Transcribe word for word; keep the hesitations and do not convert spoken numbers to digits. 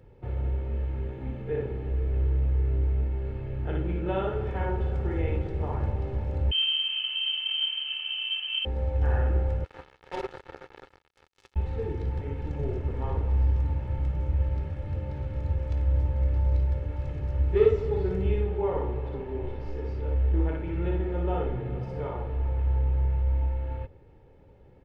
And we learn how to create fire. And he too came to walk among us. This was a new world to Water Sister, who had been living alone in the sky.